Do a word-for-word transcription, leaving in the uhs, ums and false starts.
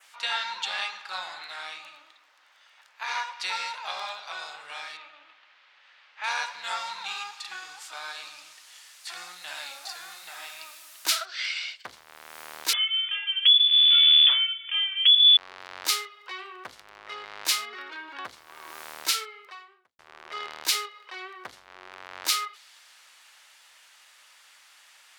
Done drank all night, acted all alright. Had no need to fight tonight, tonight.